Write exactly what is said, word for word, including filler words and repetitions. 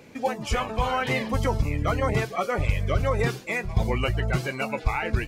One jump on in, put your hand on your hip, other hand on your hip, and hobble like the captain of a pirate.